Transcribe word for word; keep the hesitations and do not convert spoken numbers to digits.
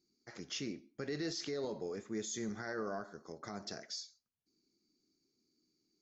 exactly cheap, but it is scalable if we assume hierarchical context.